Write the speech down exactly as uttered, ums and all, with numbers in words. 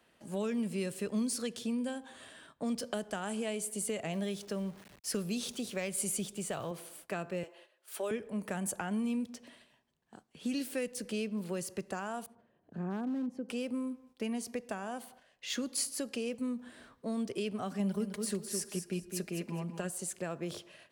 wollen wir für unsere Kinder. Und äh, daher ist diese Einrichtung so wichtig, weil sie sich dieser Aufgabe voll und ganz annimmt, Hilfe zu geben, wo es bedarf, Rahmen zu geben, den es bedarf, Schutz zu geben und eben auch ein Rückzugsgebiet zu geben. Und das ist, glaube ich,